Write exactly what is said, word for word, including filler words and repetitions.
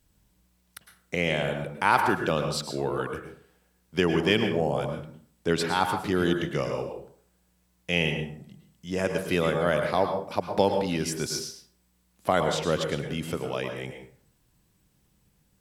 And after Dunn scored, they're within one. There's half a period to go. And you had the feeling, all right, how, how bumpy is this final stretch going to be for the Lightning?